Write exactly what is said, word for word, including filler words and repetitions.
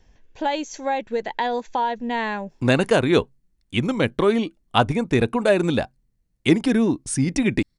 Place red with L five now. നിനക്കറിയോ, ഇന്ന് മെട്രോയിൽ അധികം തിരക്കുണ്ടായിരുന്നില്ല. എനിക്കൊരു സീറ്റ് കിട്ടി.